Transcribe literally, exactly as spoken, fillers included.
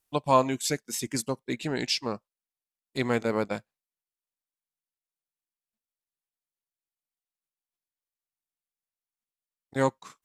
Bunda puanı yüksekti. sekiz nokta iki mi üç mü? IMDb'de. Yok.